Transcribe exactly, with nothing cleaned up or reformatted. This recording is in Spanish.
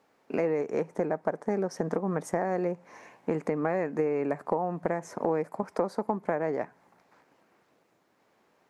este, la parte de los centros comerciales, el tema de, de las compras, o es costoso comprar allá?